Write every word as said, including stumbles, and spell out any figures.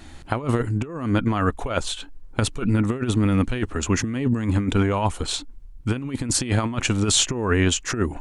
However, Durham, at my request, has put an advertisement in the papers which may bring him to the office. Then we can see how much of this story is true.